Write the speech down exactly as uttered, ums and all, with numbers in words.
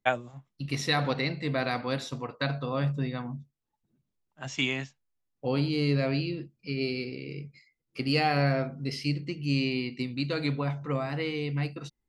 Claro, y que sea potente para poder soportar todo esto, digamos. así es. Oye, David, eh, quería decirte que te invito a que puedas probar eh, Microsoft.